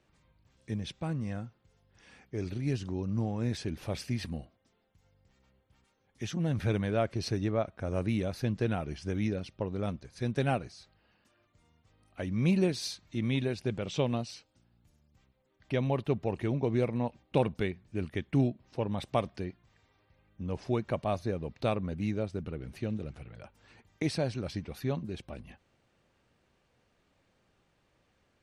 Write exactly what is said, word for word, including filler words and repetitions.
En España, el riesgo no es el fascismo. Es una enfermedad que se lleva cada día centenares de vidas por delante. Centenares. Hay miles y miles de personas que han muerto porque un gobierno torpe del que tú formas parte no fue capaz de adoptar medidas de prevención de la enfermedad. Esa es la situación de España.